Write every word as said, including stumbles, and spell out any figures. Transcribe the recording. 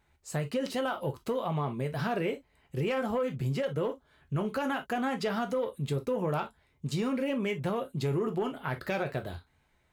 Cycle ᱪᱟᱞᱟᱜ ᱚᱠᱛᱚ ᱟᱢᱟᱜ ᱢᱮᱫᱦᱟ ᱨᱮ ᱨᱮᱭᱟᱲ ᱦᱚᱭ ᱵᱷᱤᱸᱡᱟᱹᱜ ᱫᱚ ᱱᱚᱝᱠᱟᱱᱟᱜ ᱠᱟᱱᱟ ᱡᱟᱦᱟᱸ ᱫᱚ ᱡᱚᱛᱚ ᱦᱚᱲᱟᱜ ᱡᱤᱭᱚᱱ ᱨᱮ ᱢᱤᱫ ᱫᱷᱟᱣ ᱡᱟᱹᱨᱩᱲ ᱵᱚᱱ ᱟᱴᱠᱟᱨ ᱟᱠᱟᱫᱟ ᱾